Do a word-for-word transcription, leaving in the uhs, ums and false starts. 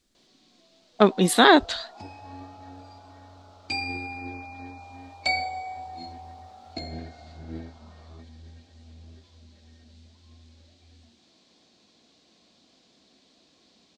Oh, exato.